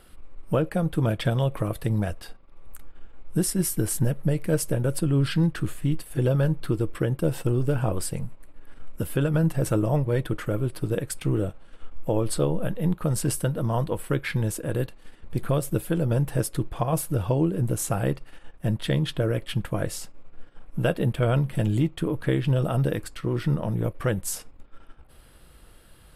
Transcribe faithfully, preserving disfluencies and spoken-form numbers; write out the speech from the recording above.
Welcome to my channel Crafting Matt. This is the Snapmaker standard solution to feed filament to the printer through the housing. The filament has a long way to travel to the extruder. Also, an inconsistent amount of friction is added because the filament has to pass the hole in the side and change direction twice. That in turn can lead to occasional under extrusion on your prints.